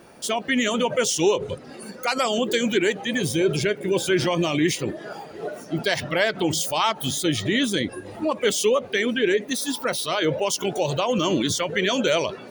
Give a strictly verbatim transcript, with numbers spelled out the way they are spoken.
Isso é uma opinião de uma pessoa, pô. Cada um tem o direito de dizer, do jeito que vocês jornalistas interpretam os fatos, vocês dizem, uma pessoa tem o direito de se expressar. Eu posso concordar ou não, isso é a opinião dela.